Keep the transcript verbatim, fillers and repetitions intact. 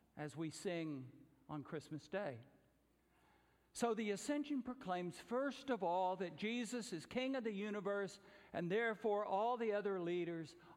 as we sing on Christmas Day. So the Ascension proclaims, first of all, that Jesus is King of the universe, and therefore all the other leaders